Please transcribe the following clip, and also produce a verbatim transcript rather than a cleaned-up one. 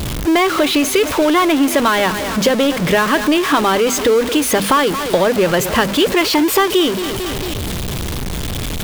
मैं खुशी से फूला नहीं समाया जब एक ग्राहक ने हमारे स्टोर की सफाई और व्यवस्था की प्रशंसा की।